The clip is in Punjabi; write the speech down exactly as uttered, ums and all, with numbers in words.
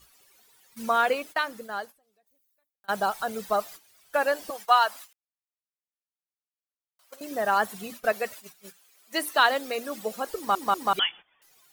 ਮਾੜੇ ਢੰਗ ਨਾਲ ਸੰਗਠਿਤ ਘਟਨਾ ਦਾ ਅਨੁਭਵ ਕਰਨ ਤੋਂ ਬਾਅਦ ਆਪਣੀ ਨਾਰਾਜ਼ਗੀ ਪ੍ਰਗਟ ਕੀਤੀ, ਜਿਸ ਕਾਰਨ ਮੈਨੂੰ ਬਹੁਤ